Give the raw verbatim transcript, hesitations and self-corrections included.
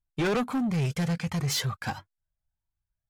喜んでいただけたでしょうか。